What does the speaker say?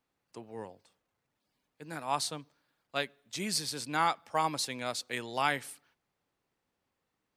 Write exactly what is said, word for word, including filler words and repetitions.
the world. Isn't that awesome? Like, Jesus is not promising us a life